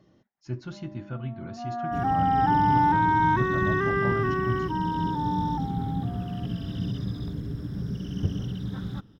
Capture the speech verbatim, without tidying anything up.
Cette société fabrique de l'acier structural et d'autres matériaux, notamment pour Orange County.